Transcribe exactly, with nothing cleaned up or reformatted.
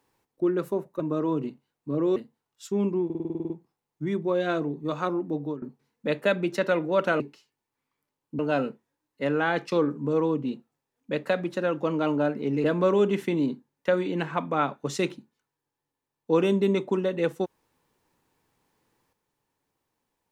kulle fof ka mbarodi mbarodi sundu wi boyaru yo harlu ɓoggol ɓe kabbi catal gotal ngal e laacol mbarodi ɓe kabbi catal gongal ngal e le mbarodi fini tawi ina haɓɓa o seki o rendini kulle ɗe fof